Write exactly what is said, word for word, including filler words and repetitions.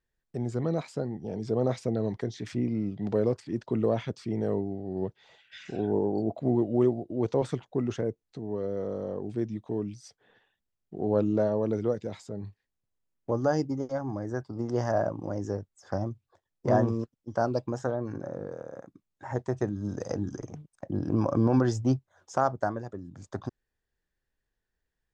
إن زمان أحسن، يعني زمان أحسن لمّا ما كانش في الموبايلات في إيد كل واحد فينا و و وك و والتواصل كلّه شات و وvideo calls والّا والّا دلوقتي أحسن؟ والله دي ليها مميزات ودي ليها مميزات فاهم؟ إمم. يعني أنت عندك مثلًا آآ حتّة ال ال الم الmemories دي صعب تعملها بال بالتكن